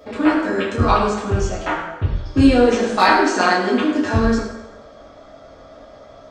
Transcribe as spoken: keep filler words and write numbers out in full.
twenty-third through August twenty-second. Leo is a fire sign linked with the colors